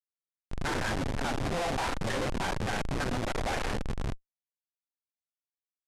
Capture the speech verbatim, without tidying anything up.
อาหารทำเพื่อบาปไม่ได้ผ่านการทำบาป